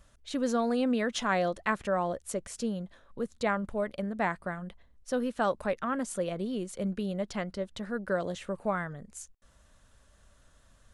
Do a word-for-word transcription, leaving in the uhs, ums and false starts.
She was only a mere child, after all, at sixteen, with Downport in the background, so he felt quite honestly at ease in being attentive to her girlish requirements.